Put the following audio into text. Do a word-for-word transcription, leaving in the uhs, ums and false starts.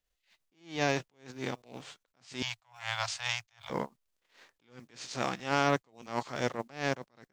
Y ya después, digamos, así con el aceite lo, lo empiezas a bañar con una hoja de romero para que